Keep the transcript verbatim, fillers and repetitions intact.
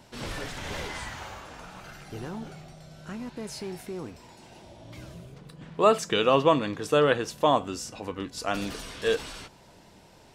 in the first place. You know, I got that same feeling. Well, that's good. I was wondering, because they were his father's hover boots, and it